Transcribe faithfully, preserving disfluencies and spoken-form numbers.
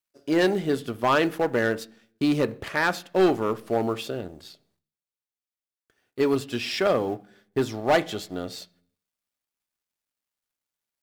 in his divine forbearance, he had passed over former sins. It was to show his righteousness